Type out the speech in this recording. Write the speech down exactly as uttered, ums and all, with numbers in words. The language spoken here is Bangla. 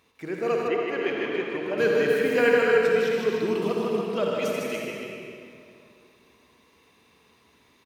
ক্রেতারা দেখতে পেল যে দোকানের রেফ্রিজারেটরের জিনিসগুলো দুর্গন্ধযুক্ত আর বিশ্রী।